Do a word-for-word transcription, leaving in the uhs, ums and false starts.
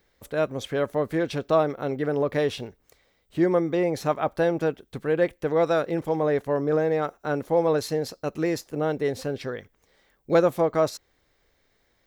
of the atmosphere for future time and given location. Human beings have attempted to predict the weather informally for millennia and formally since at least the nineteenth century. Weather forecasts